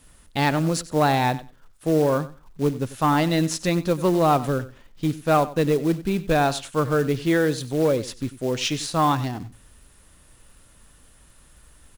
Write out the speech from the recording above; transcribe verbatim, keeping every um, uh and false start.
Adam was glad, for, with the fine instinct of a lover, he felt that it would be best for her to hear his voice before she saw him.